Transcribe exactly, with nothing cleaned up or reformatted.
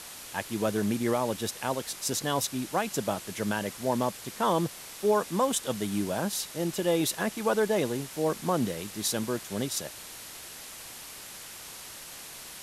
AccuWeather meteorologist Alex Sosnowski writes about the dramatic warm-up to come for most of the U S in today's AccuWeather Daily for Monday, December twenty-sixth.